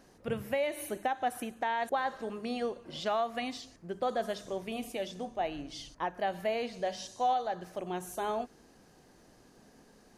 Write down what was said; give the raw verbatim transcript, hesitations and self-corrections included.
Prevê-se capacitar quatro mil jovens de todas as províncias do país, através da Escola de Formação